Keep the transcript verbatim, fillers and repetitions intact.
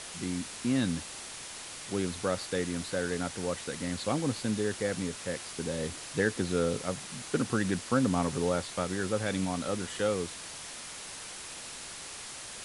be in Williams-Brice Stadium Saturday night to watch that game. So I'm going to send Derek Abney a text today. Derek is a, I've been a pretty good friend of mine over the last five years. I've had him on other shows.